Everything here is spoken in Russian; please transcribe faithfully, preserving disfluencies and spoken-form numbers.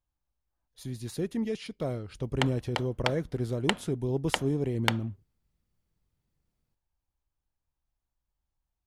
В связи с этим я считаю, что принятие этого проекта резолюции было бы своевременным.